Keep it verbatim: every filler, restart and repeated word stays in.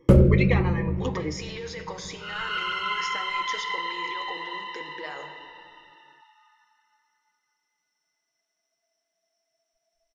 Utensilios de cocina a menudo están hechos con vidrio común templado.